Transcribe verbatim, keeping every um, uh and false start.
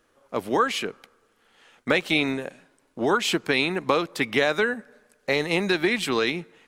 of worship, making worshiping both together and individually